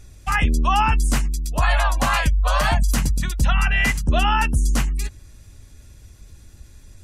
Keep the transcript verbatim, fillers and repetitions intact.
White butts! White on white butts! Teutonic butts!